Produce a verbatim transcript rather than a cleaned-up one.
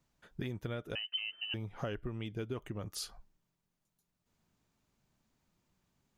the internet and hypermedia documents.